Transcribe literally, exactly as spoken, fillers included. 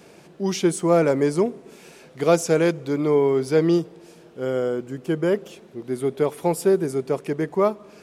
ou chez soi à la maison, grâce à l'aide de nos amis euh, du Québec, donc des auteurs français, des auteurs québécois,